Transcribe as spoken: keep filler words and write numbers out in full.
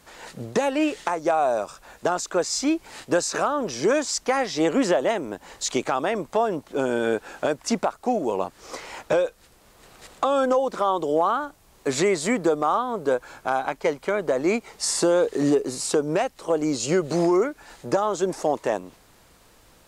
d'aller ailleurs. Dans ce cas-ci, de se rendre jusqu'à Jérusalem, ce qui est quand même pas une, euh, un petit parcours, là. Euh, un autre endroit, Jésus demande à, à quelqu'un d'aller se, se mettre les yeux boueux dans une fontaine.